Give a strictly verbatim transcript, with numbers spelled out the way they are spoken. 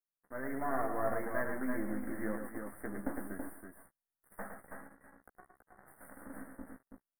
Mae'n ei law ar ei ben lun yn gyddio sefyll.